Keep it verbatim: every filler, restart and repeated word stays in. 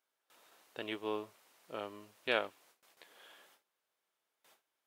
then you will um, yeah